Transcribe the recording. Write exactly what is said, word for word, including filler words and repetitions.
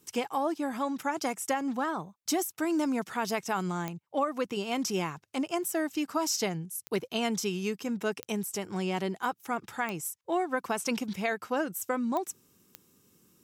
to get all your home projects done well. Just bring them your project online or with the Angie app and answer a few questions. With Angie, you can book instantly at an upfront price or request and compare quotes from multiple